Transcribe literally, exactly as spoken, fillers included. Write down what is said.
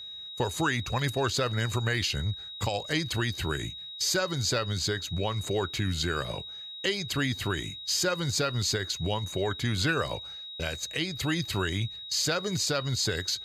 For free twenty-four seven information, call eight three three, seven seven six, one four two zero. eight three three, seven seven six, one four two zero. That's eight three three, seven seven six,